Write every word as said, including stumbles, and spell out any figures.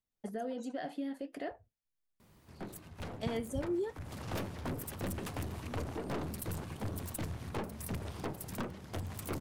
الزاوية دي بقى فيها فكرة. آه زاوية.